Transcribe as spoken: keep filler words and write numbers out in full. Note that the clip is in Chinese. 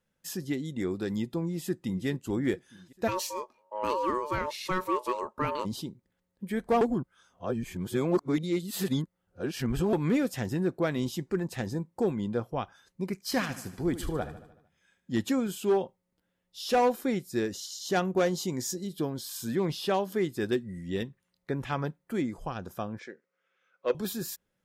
世界一流的，你东西是顶尖卓越，但是没有让消费者有关联性。你觉得关乎啊，有什么时候我为利益是零，而什么时候我没有产生这关联性，不能产生共鸣的话，那个价值不会出来。也就是说，消费者相关性是一种使用消费者的语言跟他们对话的方式，而不是